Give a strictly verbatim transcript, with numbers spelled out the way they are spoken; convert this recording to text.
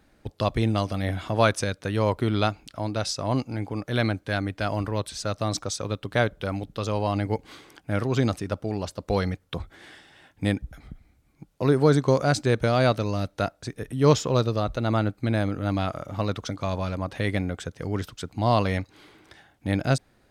ottaa pinnalta, niin havaitsee, että joo, kyllä, on tässä on niin kuin elementtejä, mitä on Ruotsissa ja Tanskassa otettu käyttöön, mutta se on vaan niin kuin ne rusinat siitä pullasta poimittu. Niin oli, voisiko S D P ajatella, että jos oletetaan, että nämä nyt menee nämä hallituksen kaavailemat heikennykset ja uudistukset maaliin, niin